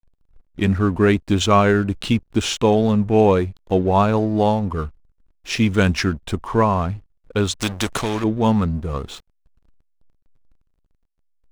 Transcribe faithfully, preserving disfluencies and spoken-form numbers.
In her great desire to keep the stolen boy a while longer, she ventured to cry, as the Dakota woman does.